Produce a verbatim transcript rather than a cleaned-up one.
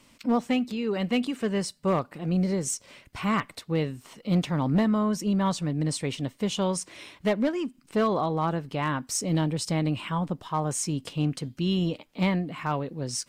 Well, thank you. And thank you for this book. I mean, it is packed with internal memos, emails from administration officials that really fill a lot of gaps in understanding how the policy came to be and how it was